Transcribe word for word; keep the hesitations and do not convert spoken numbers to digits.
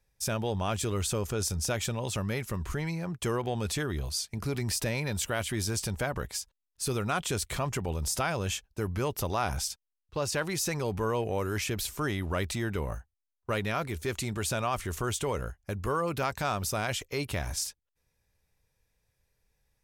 Assemble modular sofas and sectionals are made from premium, durable materials, including stain and scratch-resistant fabrics. So they're not just comfortable and stylish, they're built to last. Plus, every single Burrow order ships free right to your door. Right now, get fifteen percent off your first order at burrow.com slash ACAST.